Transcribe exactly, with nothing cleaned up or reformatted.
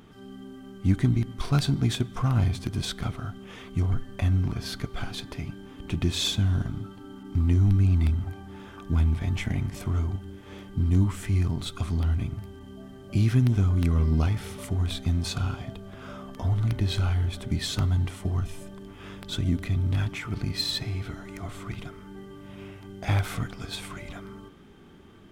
you can be pleasantly surprised to discover your endless capacity to discern new meaning when venturing through new fields of learning, even though your life force inside only desires to be summoned forth so you can naturally savor your freedom, effortless freedom,